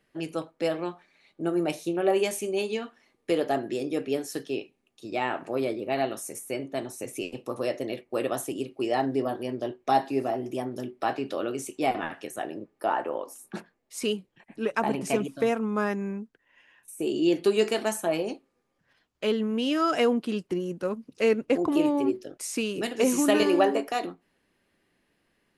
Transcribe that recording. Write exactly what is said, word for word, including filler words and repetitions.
mis dos perros, no me imagino la vida sin ellos, pero también yo pienso que, que ya voy a llegar a los sesenta, no sé si después voy a tener cuero para seguir cuidando y barriendo el patio y baldeando el patio y todo lo que sí, y además que salen caros, Sí, le- salen aparte se caritos. enferman. Sí, ¿y el tuyo qué raza es? El mío es un quiltrito. Eh, es Un como, quiltrito. sí, Bueno, pues es si salen igual de una, caro.